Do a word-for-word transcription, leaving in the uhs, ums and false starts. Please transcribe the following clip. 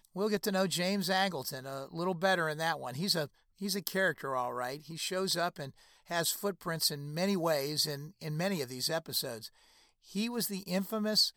We'll get to know James Angleton a little better in that one. He's a he's a character, all right. He shows up and has footprints in many ways in, in many of these episodes. He was the infamous